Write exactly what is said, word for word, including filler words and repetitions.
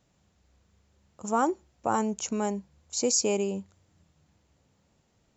ванпанчмен все серии